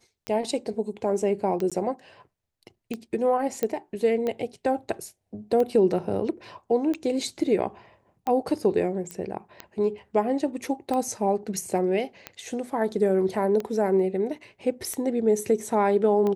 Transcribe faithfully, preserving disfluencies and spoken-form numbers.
Gerçekten hukuktan zevk aldığı zaman ilk üniversitede üzerine ek dört dört yıl daha alıp onu geliştiriyor. Avukat oluyor mesela. Hani bence bu çok daha sağlıklı bir sistem ve şunu fark ediyorum kendi kuzenlerimde hepsinde bir meslek sahibi olma